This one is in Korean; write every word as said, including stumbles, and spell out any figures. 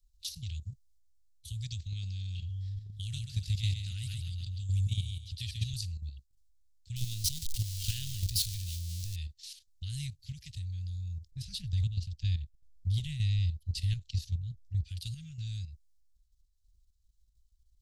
춘이라고? 거기도 보면은 어릴 때 되게 나이가 많은 노인이 갑자기 젊어지는 거야. 그러면서 다양한 에피소드들이 나오는데 만약에 그렇게 되면은 사실 내가 봤을 때 미래에 제약 기술이나 발전하면은